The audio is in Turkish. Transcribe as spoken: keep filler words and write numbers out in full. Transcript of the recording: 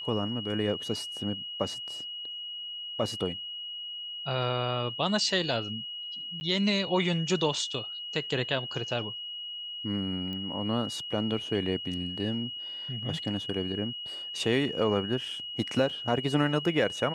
olan mı böyle, yoksa sistemi basit basit oyun? Ee, Bana şey lazım. Yeni oyuncu dostu. Tek gereken bu kriter bu. Hmm, ona Splendor söyleyebildim. Hı hı. Başka ne söyleyebilirim? Şey olabilir. Hitler. Herkesin oynadığı gerçi ama